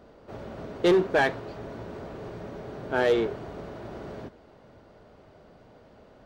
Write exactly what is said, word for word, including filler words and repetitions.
In fact, I